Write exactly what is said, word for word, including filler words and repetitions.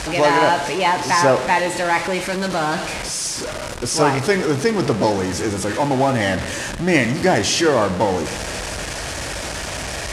Get up. up. Yeah, that, so, that is directly from the book. So, so the thing, the thing with the bullies is, it's like, on the one hand, man, you guys sure are bullies.